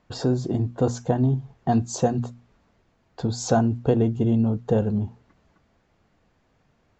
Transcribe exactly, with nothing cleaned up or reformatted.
Courses in Tuscany and sent to San Pellegrino Terme.